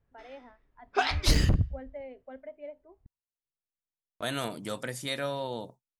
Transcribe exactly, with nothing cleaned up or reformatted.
pareja. ¿A ti cuál te, cuál prefieres tú? Bueno, yo prefiero